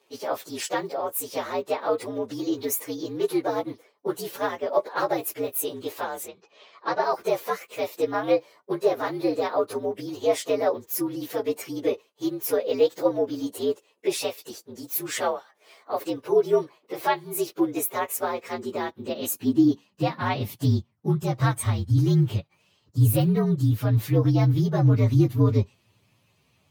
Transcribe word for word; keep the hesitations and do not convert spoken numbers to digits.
ich auf die Standortsicherheit der Automobilindustrie in Mittelbaden und die Frage, ob Arbeitsplätze in Gefahr sind, aber auch der Fachkräftemangel und der Wandel der Automobilhersteller und Zulieferbetriebe hin zur Elektromobilität beschäftigten die Zuschauer. Auf dem Podium befanden sich Bundestagswahlkandidaten der S P D, der AfD und der Partei Die Linke. Die Sendung, die von Florian Weber moderiert wurde,